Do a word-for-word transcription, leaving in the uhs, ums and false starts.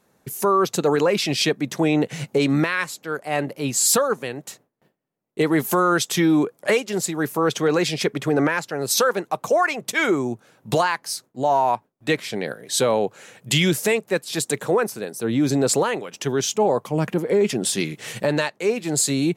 refers to the relationship between a master and a servant. It refers to, agency refers to a relationship between the master and the servant according to Black's Law Dictionary. So do you think that's just a coincidence? They're using this language to restore collective agency, and that agency